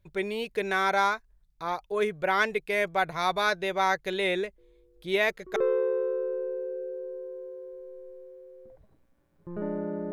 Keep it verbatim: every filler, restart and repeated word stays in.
कम्पनीक नारा आ ओहि ब्रांडकेँ बढ़ावा देबाक लेल किएक काज कऽ रहल अछि।